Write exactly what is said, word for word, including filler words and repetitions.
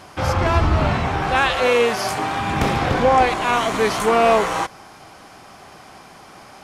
That is quite out of this world.